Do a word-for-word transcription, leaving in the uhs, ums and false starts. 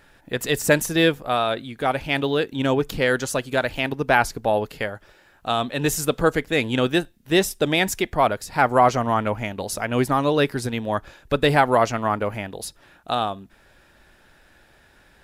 It's it's sensitive. Uh, you got to handle it, you know, with care, just like you got to handle the basketball with care. Um, and this is the perfect thing. You know, this, this the Manscaped products have Rajon Rondo handles. I know he's not on the Lakers anymore, but they have Rajon Rondo handles. Um,